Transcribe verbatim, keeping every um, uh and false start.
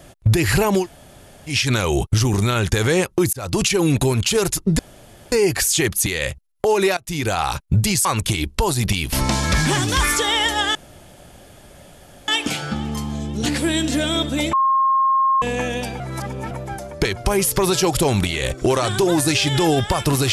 De Hramul Chișinău, Jurnal T V îți aduce un concert de excepție. Olea Tira, Disanchi Pozitiv. Pe paisprezece octombrie, ora douăzeci și două patruzeci